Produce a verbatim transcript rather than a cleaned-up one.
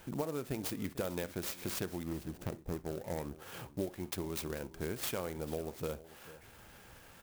One of the things that you've done now for, for several years is take people on walking tours around Perth, showing them all of the